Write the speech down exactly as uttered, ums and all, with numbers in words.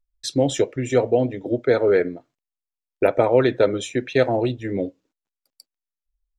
sur plusieurs bancs du groupe R E M. La parole est à Monsieur Pierre-Henri Dumont.